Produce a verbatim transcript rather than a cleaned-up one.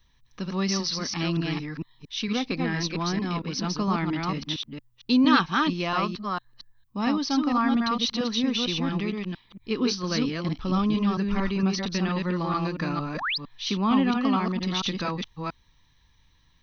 The voices were angry. She recognized one. It was Uncle Armitage. "Enough!" he yelled. Why was Uncle Armitage still here, she wondered. It was late, and Polonia knew the party must have been over long ago. She wanted Uncle Armitage to go.